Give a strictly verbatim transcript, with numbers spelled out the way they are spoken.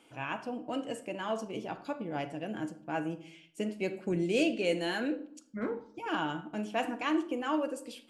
Beratung und ist genauso wie ich auch Copywriterin, also quasi sind wir Kolleginnen. Hm? Ja, und ich weiß noch gar nicht genau, wo das Gespräch